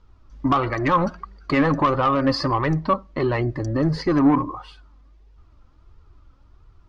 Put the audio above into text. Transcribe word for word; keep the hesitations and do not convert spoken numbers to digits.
Valgañón queda encuadrado en ese momento en la Intendencia de Burgos.